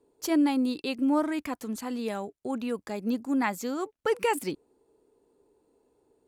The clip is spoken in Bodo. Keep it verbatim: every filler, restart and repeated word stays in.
चेन्नाईनि एगम'र रैखाथुमसालियाव अडिय' गाइडनि गुनआ जोबोद गाज्रि।